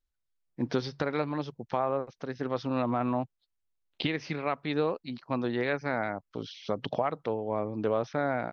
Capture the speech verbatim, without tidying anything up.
Entonces traes las manos ocupadas, traes el vaso en una mano, quieres ir rápido y cuando llegas a, pues, a tu cuarto o a donde vas a,